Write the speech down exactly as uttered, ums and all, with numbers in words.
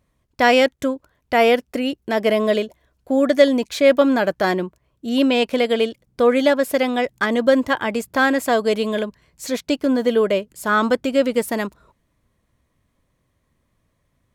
tyre to, tier three നഗരങ്ങളിൽ കൂടുതൽ നിക്ഷേപം നടത്താനും ഈ മേഖലകളിൽ തൊഴിലവസരങ്ങൾ അനുബന്ധ അടിസ്ഥാന സൗകര്യങ്ങളും സൃഷ്ടിക്കുന്നതിലൂടെ സാമ്പത്തിക വികസനം